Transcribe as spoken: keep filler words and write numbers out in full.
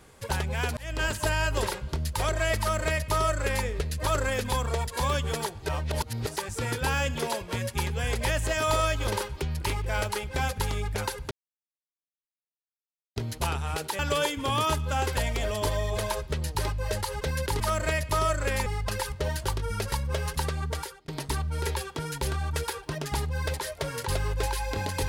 Están amenazados, corre, corre, corre, corre morrocoyo. La policía es el año metido en ese hoyo. Brinca, brinca, brinca. Bájatelo y móntate en el otro. Corre, corre.